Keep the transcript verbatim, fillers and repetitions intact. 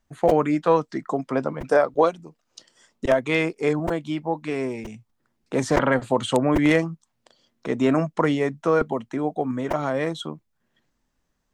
favorito, estoy completamente de acuerdo, ya que es un equipo que, que se reforzó muy bien, que tiene un proyecto deportivo con miras a eso,